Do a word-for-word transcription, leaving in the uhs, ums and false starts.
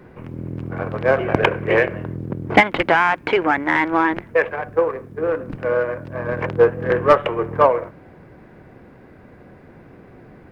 I forgot about that. Senator Dodd, two one nine one. Yes, I told him to, and uh, uh, that uh, Russell would call him.